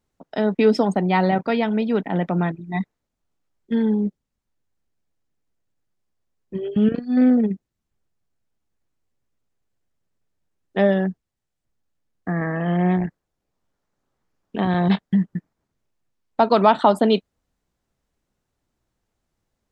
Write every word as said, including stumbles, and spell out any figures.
เออฟิวส่งสัญญาณแล้วก็ยังไม่หยุดอะไรประมาณนี้นะอืมอืมเอออ่าอ่าปรากฏว่าเขาสนิท